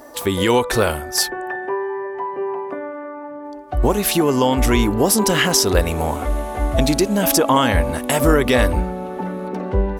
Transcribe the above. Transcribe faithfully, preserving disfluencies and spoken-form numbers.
for your clothes. What if your laundry wasn't a hassle anymore and you didn't have to iron ever again?